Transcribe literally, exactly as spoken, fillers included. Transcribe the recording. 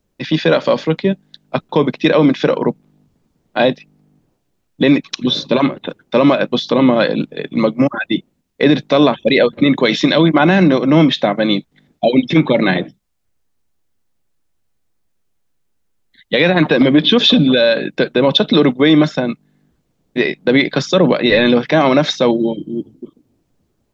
في فرق في افريقيا اقوى بكتير قوي من فرق اوروبا، عادي. لان بص، طالما طالما بص طالما المجموعه دي قدرت تطلع فريق او اتنين كويسين قوي، معناها ان ان هم مش تعبانين، او ان في مقارنه عادي. يا جدع انت ما بتشوفش ال- ده ده ماتشات الاوروجواي مثلا، ده بيكسروا بقى يعني لو كان منافسه و...